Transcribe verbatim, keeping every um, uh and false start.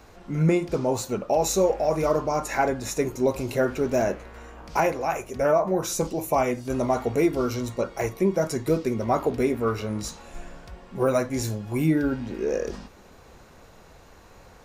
make the most of it. Also, all the Autobots had a distinct looking character that I like. They're a lot more simplified than the Michael Bay versions, but I think that's a good thing. The Michael Bay versions were like these weird... Uh,